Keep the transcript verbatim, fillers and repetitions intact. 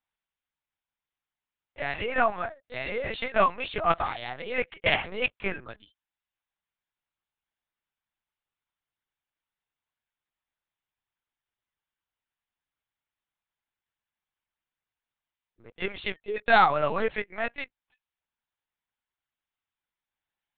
يعني ايه لو ما يعني ايه شيء لو مشي قطع؟ يعني ايه يعني ايه الكلمة دي؟ بتمشي بتقطع ولو وقفت ماتت؟